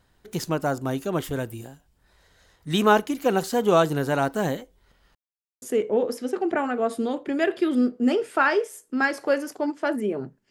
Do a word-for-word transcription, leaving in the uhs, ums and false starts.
किस्मत आजमाई का मशवरा दिया। ली मार्केट का नक्शा जो आज नजर आता है, Se, ou, se você comprar um negócio novo, primeiro que os, nem faz mais coisas como faziam.